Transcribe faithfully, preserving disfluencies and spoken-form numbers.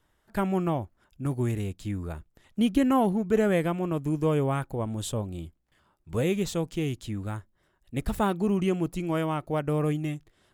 kamuno nũgwĩra ikiuga, ningĩ no ũhumbĩre wega mũno thutha ũyũ wakwa mũcong'i. Mbwe ĩgĩcokia ikiuga, nĩ kaba ngururie mũting'oe wakwa ndoro-inĩ,